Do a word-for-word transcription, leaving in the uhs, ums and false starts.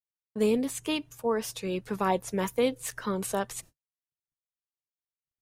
Landscape forestry provides methods, concepts,